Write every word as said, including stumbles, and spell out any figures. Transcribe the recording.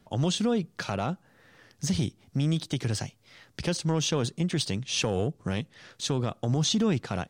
面白いから、ぜひ見に来てください。Because tomorrow's show is interesting, show, right? show が面白いから